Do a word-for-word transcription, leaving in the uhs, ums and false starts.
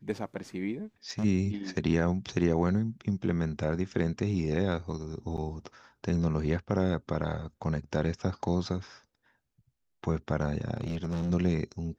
desapercibida. Sí, Y sería, un- sería bueno im- implementar diferentes ideas o, o tecnologías para, para conectar estas cosas, pues para ya ir dándole un